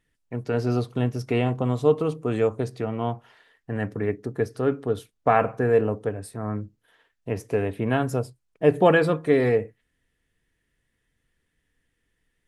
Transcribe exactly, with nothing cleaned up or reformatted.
Entonces esos clientes que llegan con nosotros, pues yo gestiono en el proyecto que estoy, pues parte de la operación este, de finanzas. Es por eso que